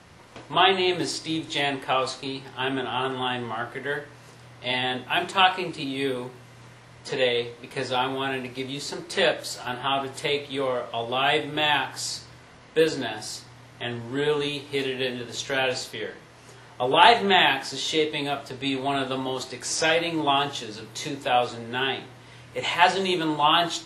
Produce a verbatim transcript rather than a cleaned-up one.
My name is Steve Jankowski. I'm an online marketer, and I'm talking to you today because I wanted to give you some tips on how to take your Alive Max business and really hit it into the stratosphere. Alive Max is shaping up to be one of the most exciting launches of two thousand nine. It hasn't even launched